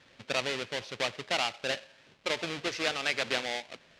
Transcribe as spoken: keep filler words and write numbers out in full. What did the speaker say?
intravede forse qualche carattere, però comunque sia non è che abbiamo